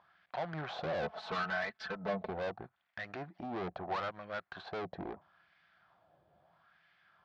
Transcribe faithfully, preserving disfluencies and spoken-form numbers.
Calm yourself, Sir Knight, said Don Quixote, and give ear to what I am about to say to you.